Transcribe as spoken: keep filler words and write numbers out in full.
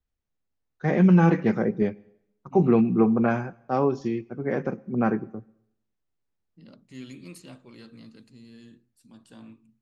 Kayaknya menarik ya kak itu ya. Aku belum Hmm. belum pernah tahu sih, tapi kayaknya ter- menarik itu. Ya, di LinkedIn sih aku lihatnya jadi semacam